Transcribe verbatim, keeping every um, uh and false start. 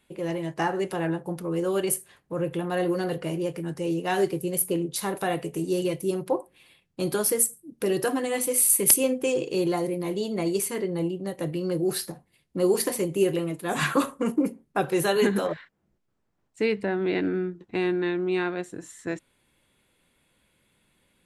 quedar en la tarde para hablar con proveedores o reclamar alguna mercadería que no te ha llegado y que tienes que luchar para que te llegue a tiempo. Entonces, pero de todas maneras es- se siente eh, la adrenalina y esa adrenalina también me gusta. Me gusta sentirla en el trabajo, a pesar de todo. Sí, también en el mío a veces